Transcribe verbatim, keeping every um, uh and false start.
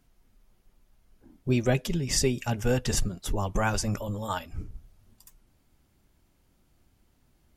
We regularly see advertisements while browsing online.